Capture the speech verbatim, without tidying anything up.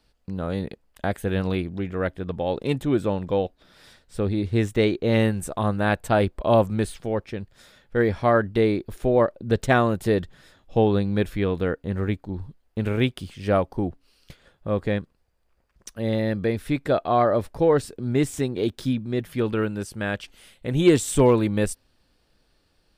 you know, accidentally redirected the ball into his own goal. So he his day ends on that type of misfortune. Very hard day for the talented holding midfielder Enrique Enrique João. Okay. And Benfica are, of course, missing a key midfielder in this match, and he is sorely missed.